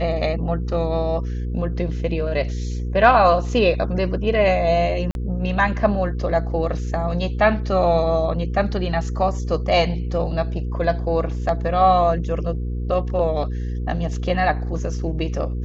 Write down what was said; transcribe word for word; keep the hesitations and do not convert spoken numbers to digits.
è molto, molto inferiore. Però sì, devo dire, mi manca molto la corsa. Ogni tanto, ogni tanto di nascosto tento una piccola corsa, però il giorno dopo la mia schiena l'accusa subito.